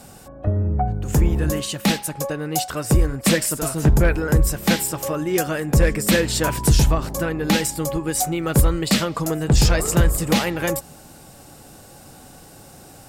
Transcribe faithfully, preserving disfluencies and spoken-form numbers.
Du widerlicher Fettsack mit deiner nicht rasierenden Text. Das ist nur der Battle, ein zerfetzter Verlierer in der Gesellschaft. Zu schwach deine Leistung, du wirst niemals an mich rankommen. Deine Scheißlines, die du einreimst.